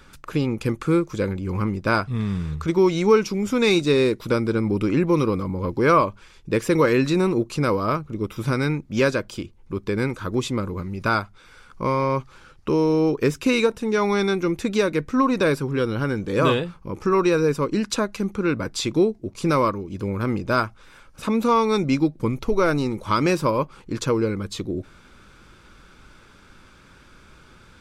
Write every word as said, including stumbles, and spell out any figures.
스프링 캠프 구장을 이용합니다. 음. 그리고 이월 중순에 이제 구단들은 모두 일본으로 넘어가고요. 넥센과 엘지는 오키나와, 그리고 두산은 미야자키, 롯데는 가고시마로 갑니다. 어, 또 에스케이 같은 경우에는 좀 특이하게 플로리다에서 훈련을 하는데요. 네. 어, 플로리다에서 일 차 캠프를 마치고 오키나와로 이동을 합니다. 삼성은 미국 본토가 아닌 괌에서 일 차 훈련을 마치고